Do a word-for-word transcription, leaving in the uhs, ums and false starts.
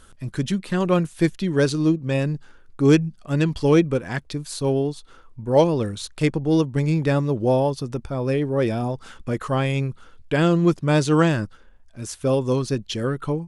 And could you count on fifty resolute men, good, unemployed but active souls, brawlers capable of bringing down the walls of the Palais Royal by crying, "Down with Mazarin," as fell those at Jericho?